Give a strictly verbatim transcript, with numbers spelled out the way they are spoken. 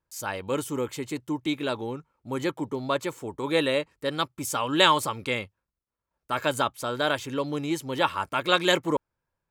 Cyber सुरक्षेचे तूटीक लागून म्हज्या कुटुंबाचे फोटे गेले तेन्ना पिसावल्लें हांव सामकें. ताका जापसालदार आशिल्लो मनीस म्हज्या हाताक लागल्यार पुरो.